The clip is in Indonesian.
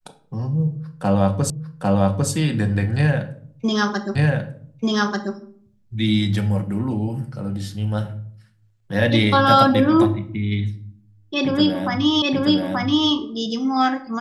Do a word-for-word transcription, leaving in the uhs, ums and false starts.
Oh, kalau aku kalau aku sih dendengnya Mending apa tuh? ya Mending apa tuh? dijemur dulu kalau di sini mah. Ya di Ya kalau tetap dulu, dipotong tipis ya dulu gitu ibu kan. Fani, ya dulu Gitu ibu kan. Fani dijemur,